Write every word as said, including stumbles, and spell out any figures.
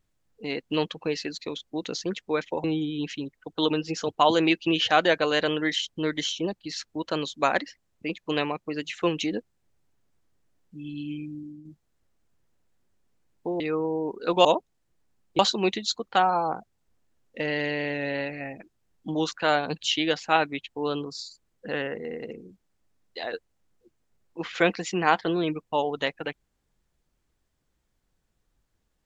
é, não tão conhecidos que eu escuto, assim, tipo, é forró, e, enfim, tipo, pelo menos em São Paulo é meio que nichado, é a galera nordest- nordestina que escuta nos bares, tem, tipo, não é uma coisa difundida. E pô, eu, eu gosto, gosto muito de escutar é, música antiga, sabe? Tipo, anos. é, é, o Franklin Sinatra, eu não lembro qual década.